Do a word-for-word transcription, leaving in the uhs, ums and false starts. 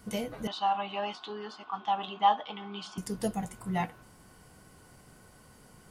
De desarrolló estudios de contabilidad en un instituto particular.